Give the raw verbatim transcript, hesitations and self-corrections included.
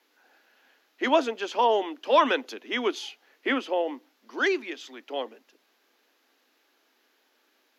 He wasn't just home tormented. He was, he was home grievously tormented.